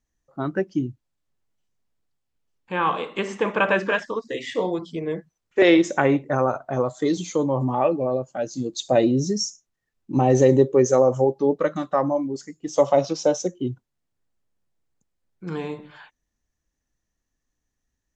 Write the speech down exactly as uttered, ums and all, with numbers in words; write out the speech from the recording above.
Canta aqui. Real, esse tempo pra trás parece que ela fez show aqui, né? Fez. Aí ela, ela fez o show normal, igual ela faz em outros países, mas aí depois ela voltou para cantar uma música que só faz sucesso aqui. É.